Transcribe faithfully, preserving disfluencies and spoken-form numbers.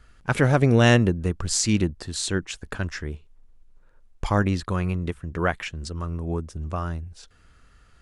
After having landed, they proceeded to search the country, parties going in different directions among the woods and vines.